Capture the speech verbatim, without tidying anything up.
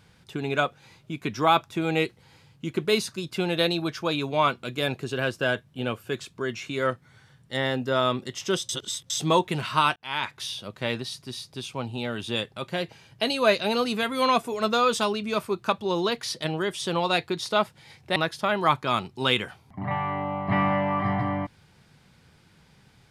tuning it up. You could drop tune it. You could basically tune it any which way you want, again, because it has that, you know, fixed bridge here. And um, it's just a smoking hot axe, okay? This this this one here is it, okay? Anyway, I'm going to leave everyone off with one of those. I'll leave you off with a couple of licks and riffs and all that good stuff. Then next time, rock on. Later.